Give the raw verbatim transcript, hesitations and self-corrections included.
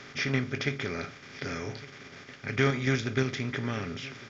In particular, though, I don't use the built-in commands.